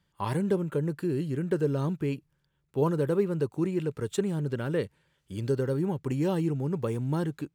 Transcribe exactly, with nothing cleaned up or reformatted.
அரண்டவன் கண்ணுக்கு இருண்டதெல்லாம் பேய். போன தடவை வந்த கூரியர்ல பிரச்சனை ஆனதுனால இந்த தடவையும் அப்படியே ஆயிருமோன்னு பயமா இருக்கு.